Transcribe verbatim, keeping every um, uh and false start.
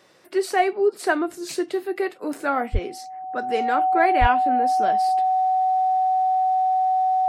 Disabled some of the certificate authorities, but they're not greyed out in this list.